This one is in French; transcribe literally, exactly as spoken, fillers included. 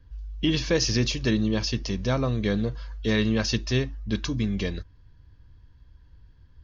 Il fait ses études à l'université d'Erlangen et à l'université de Tübingen.